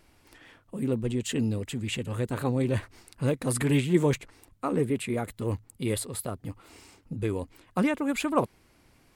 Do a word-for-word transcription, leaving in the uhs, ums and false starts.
O ile będzie czynny, oczywiście trochę taka o ile lekka zgryźliwość, ale wiecie jak to jest ostatnio było. Ale ja trochę przewrotnie.